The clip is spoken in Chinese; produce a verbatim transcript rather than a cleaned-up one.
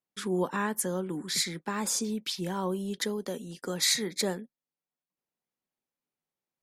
茹阿泽鲁是巴西皮奥伊州的一个市镇。